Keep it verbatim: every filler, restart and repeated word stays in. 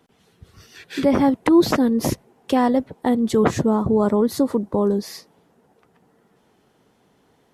They have two sons, Caleb and Joshua, who are also footballers.